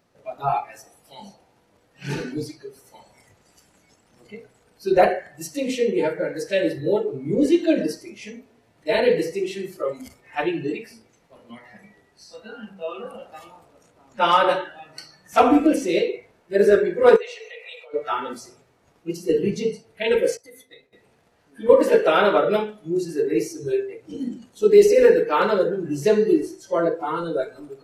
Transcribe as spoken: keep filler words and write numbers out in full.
pada as a form, as a musical form. Okay, so that distinction we have to understand is more a musical distinction than a distinction from having lyrics or not having lyrics. Tana. Some people say there is an improvisation technique called Tanam singing, which is a rigid, kind of a stiff technique. If you notice the Tana Varnam uses a very similar technique. So they say that the Tana Varnam resembles, it's called a Tana Varnam because